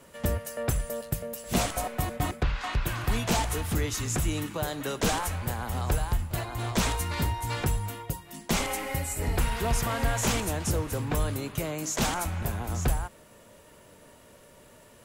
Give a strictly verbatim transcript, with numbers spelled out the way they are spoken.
We got the freshest thing on the block now. Plus man I sing and so the money can't stop now.